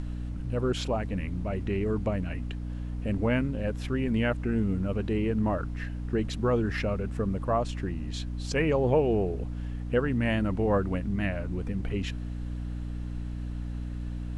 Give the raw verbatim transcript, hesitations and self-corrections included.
never slackening by day or by night. And when, at three in the afternoon of a day in March, Drake's brothers shouted from the cross trees, "Sail ho!" every man aboard went mad with impatience.